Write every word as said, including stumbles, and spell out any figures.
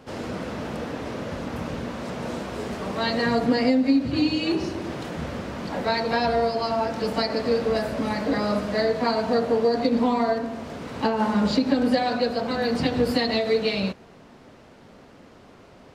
All right, now is my M V Ps. I brag about her a lot, just like I do with the rest of my girls. Very proud of her for working hard. Um, she comes out and gives one hundred ten percent every game.